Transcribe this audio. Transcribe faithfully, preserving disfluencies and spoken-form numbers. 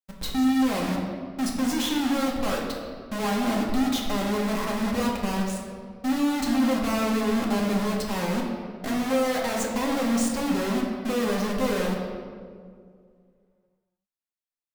Two men, whose positions were apart, one on each end of the heavy blockhouse, known to be the barroom of the hotel, and where, as already stated, there was a door.